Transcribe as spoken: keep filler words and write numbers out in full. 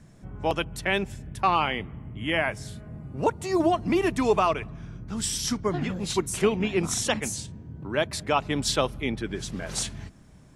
For the tenth time, yes. What do you want me to do about it? Those super mutants would kill me in seconds. Rex got himself into this mess.